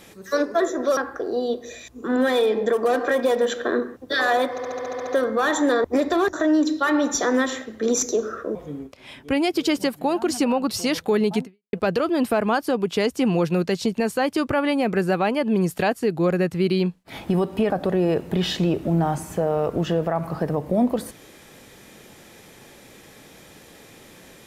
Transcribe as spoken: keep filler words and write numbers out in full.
Он тоже был, как и мой другой прадедушка. Да, это, это важно для того, чтобы хранить память о наших близких. Принять участие в конкурсе могут все школьники. И подробную информацию об участии можно уточнить на сайте Управления образования администрации города Твери. И вот первые, которые пришли у нас уже в рамках этого конкурса,